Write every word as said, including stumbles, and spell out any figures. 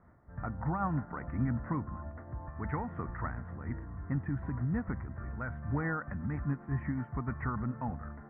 A groundbreaking improvement, which also translates into significantly less wear and maintenance issues for the turbine owner.